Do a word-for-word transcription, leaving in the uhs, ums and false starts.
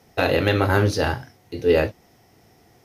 ya memang hamzah itu ya.